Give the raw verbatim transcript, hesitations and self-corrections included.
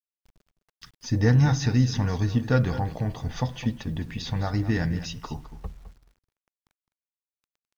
Ces dernières séries sont le résultat de rencontres fortuites depuis son arrivée à Mexico.